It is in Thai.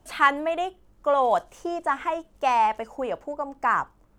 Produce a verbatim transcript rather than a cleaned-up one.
ฉันไม่ได้โกรธที่จะให้แกไปคุยกับผู้กำกับ